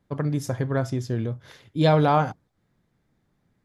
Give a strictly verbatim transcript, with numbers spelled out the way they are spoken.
aprendizaje, por así decirlo. Y hablaba,